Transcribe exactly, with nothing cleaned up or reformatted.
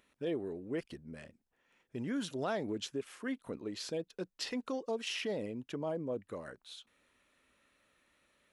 They were wicked men, and used language that frequently sent a tinkle of shame to my mudguards.